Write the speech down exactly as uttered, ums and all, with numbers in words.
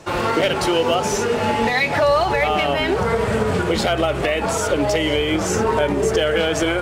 We had a tour bus. Very cool, very um, pimpin'. We just had like beds and T Vs and stereos in it.